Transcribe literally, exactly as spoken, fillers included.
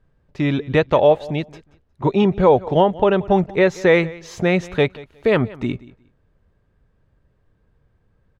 till detta avsnitt, gå in på koranpodden punkt se slash femtio.